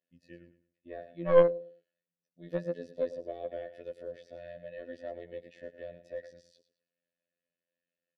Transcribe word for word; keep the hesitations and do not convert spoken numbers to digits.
Me too. Yeah, you know, we visited this place a while back for the first time, and every time we make a trip down to Texas,